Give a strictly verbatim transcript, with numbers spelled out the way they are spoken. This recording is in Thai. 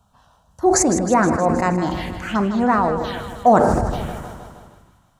ทุกสิ่งทุกอย่างรวมกันเนี่ยทำให้เราอด